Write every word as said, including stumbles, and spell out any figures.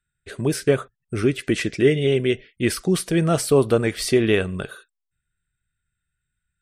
В их мыслях жить впечатлениями искусственно созданных вселенных.